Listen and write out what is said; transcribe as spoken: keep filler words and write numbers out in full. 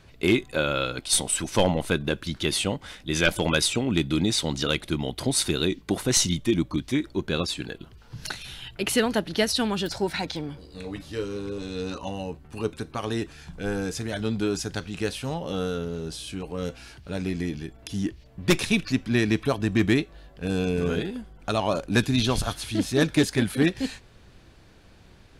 et euh, qui sont sous forme en fait d'applications. Les informations, les données sont directement transférées pour faciliter le côté opérationnel. Excellente application, moi je trouve, Hakim. Oui, euh, on pourrait peut-être parler, euh, Samir Alnoun, de cette application euh, sur euh, voilà, les, les, les, qui décrypte les, les, les pleurs des bébés. Euh, oui. Alors, l'intelligence artificielle, qu'est-ce qu'elle fait?